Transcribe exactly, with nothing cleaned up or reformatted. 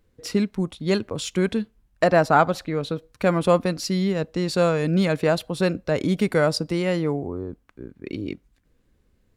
tilbudt hjælp og støtte af deres arbejdsgiver, så kan man så opvendt sige, at det er så nioghalvfjerds procent, der ikke gør, så det er jo øh,